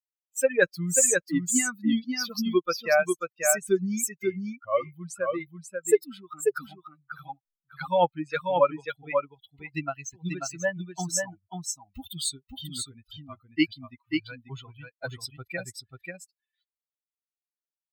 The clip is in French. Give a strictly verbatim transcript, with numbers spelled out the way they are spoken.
Salut à tous, Salut à tous et bienvenue, et bienvenue sur ce nouveau podcast. Ce nouveau podcast. C'est Tony, c'est Tony. Comme vous le savez, vous le savez, c'est toujours un, c'est grand, toujours un grand, grand plaisir, grand pour, plaisir pour moi de vous retrouver, pour démarrer cette nouvelle semaine, nouvelle ensemble. semaine ensemble. Pour tous ceux pour qui, tous me qui me connaissent et qui me découvrent aujourd'hui avec ce podcast, avec ce podcast.